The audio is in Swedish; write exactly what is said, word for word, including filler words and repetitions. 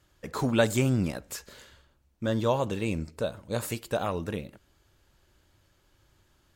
coola gänget. Men jag hade det inte, och jag fick det aldrig.